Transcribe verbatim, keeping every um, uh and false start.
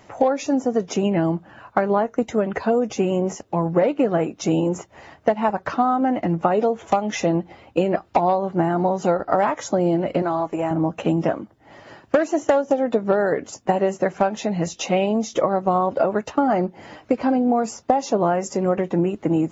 portions of the genome are likely to encode genes or regulate genes that have a common and vital function in all of mammals, or, or actually in, in all the animal kingdom, versus those that are diverged, that is, their function has changed or evolved over time, becoming more specialized in order to meet the needs